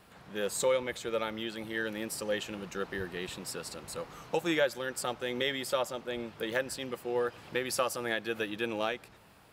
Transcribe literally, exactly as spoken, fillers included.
the soil mixture that I'm using here and the installation of a drip irrigation system. So hopefully you guys learned something. Maybe you saw something that you hadn't seen before. Maybe you saw something I did that you didn't like.